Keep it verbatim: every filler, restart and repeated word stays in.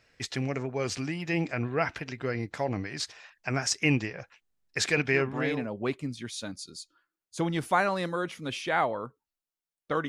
is to one of the world's leading and rapidly growing economies, and that's India. It's going to be your a brain real... and awakens your senses. So when you finally emerge from the shower